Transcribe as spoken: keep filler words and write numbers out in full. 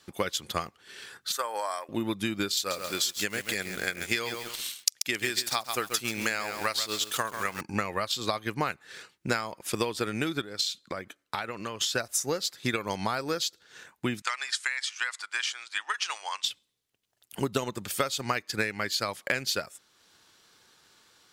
for quite some time. So uh, we will do this uh, this gimmick, and, and he'll give his top thirteen male wrestlers, current male wrestlers. I'll give mine. Now, for those that are new to this, like, I don't know Seth's list. He don't know my list. We've done these fantasy draft editions. The original ones were done with the Professor Mike today, myself, and Seth.